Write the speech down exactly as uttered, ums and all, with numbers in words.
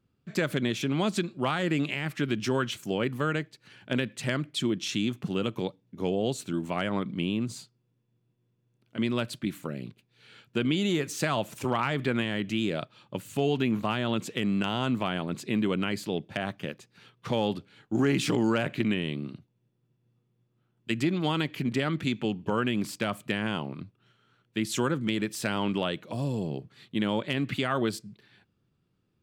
definition, wasn't rioting after the George Floyd verdict an attempt to achieve political goals through violent means? I mean, let's be frank. The media itself thrived on the idea of folding violence and nonviolence into a nice little packet called racial reckoning. They didn't want to condemn people burning stuff down. They sort of made it sound like, oh, you know, N P R was